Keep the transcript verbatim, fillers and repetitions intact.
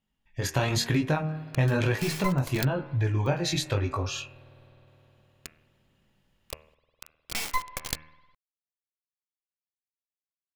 Está inscrita en el Registro Nacional de Lugares Históricos.